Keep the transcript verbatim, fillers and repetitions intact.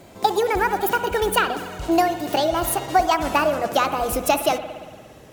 E di uno nuovo che sta per cominciare. Noi di Trailers vogliamo dare un'occhiata ai successi al...